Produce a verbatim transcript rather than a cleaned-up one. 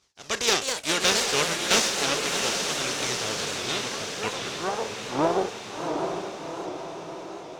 But yeah, you does Jordan does have the possibilities of you know,